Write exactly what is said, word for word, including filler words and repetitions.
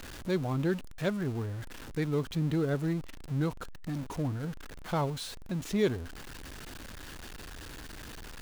They wandered everywhere. They looked into every nook and corner, house and theatre.